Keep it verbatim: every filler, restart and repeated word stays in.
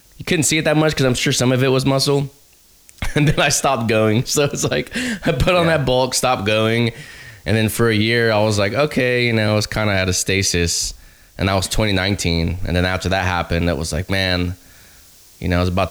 You couldn't see it that much because I'm sure some of it was muscle. And then I stopped going. So it's like I put on yeah. that bulk, stopped going. And then for a year, I was like, okay, you know, I was kind of at a stasis. And that was twenty nineteen. And then after that happened, it was like, man, you know, I was about